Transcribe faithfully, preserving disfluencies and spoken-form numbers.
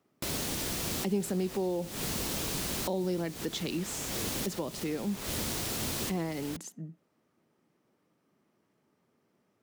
I think some people only like the chase as well too, and